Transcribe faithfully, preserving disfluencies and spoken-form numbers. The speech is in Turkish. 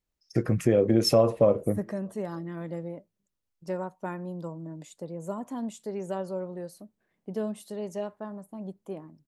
Sıkıntı ya. Bir de saat farkı. Sıkıntı yani öyle bir cevap vermeyeyim de olmuyor müşteriye. Zaten müşteriyi zar zor buluyorsun. Bir de o müşteriye cevap vermesen gitti yani.